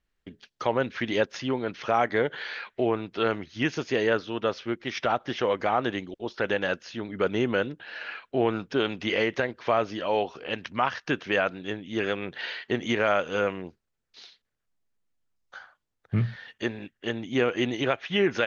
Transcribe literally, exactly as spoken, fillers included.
kommen für die Erziehung in Frage. Und ähm, hier ist es ja eher so, dass wirklich staatliche Organe den Großteil der Erziehung übernehmen und ähm, die Eltern quasi auch entmachtet werden in ihren, in ihrer ähm, Hm? in, in, ihr, in ihrer Vielseitigkeit